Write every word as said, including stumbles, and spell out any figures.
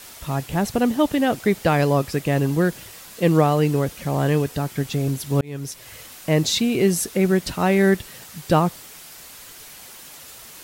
podcast, but I'm helping out Grief Dialogues again, and we're in Raleigh, North Carolina with Doctor James Williams, and she is a retired doc